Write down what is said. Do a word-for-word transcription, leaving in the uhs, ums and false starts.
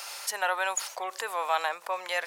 Si na rovinu v kultivovaném poměrně